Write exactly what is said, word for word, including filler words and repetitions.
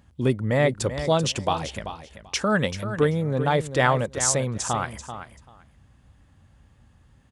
Lig Magte plunged by him, turning and bringing the knife down at the same time.